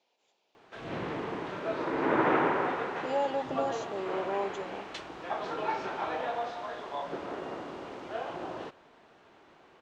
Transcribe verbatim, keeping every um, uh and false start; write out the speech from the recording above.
Я люблю свою родину.